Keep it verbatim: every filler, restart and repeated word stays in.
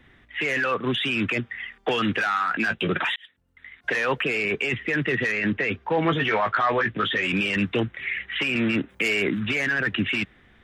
Cielo Rusinque contra Naturgas. Creo que este antecedente de cómo se llevó a cabo el procedimiento sin eh, lleno de requisitos